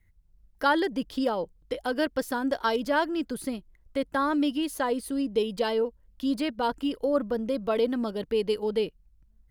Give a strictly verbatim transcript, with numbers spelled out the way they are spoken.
कल्ल दिक्खी आओ ते अगर पसंद आई जाह्ग नी तुसें ते तां मिगी साई सुई देई जाएओ की जे बाकी होर बंदे बड़े न मगर पेदे ओह्दे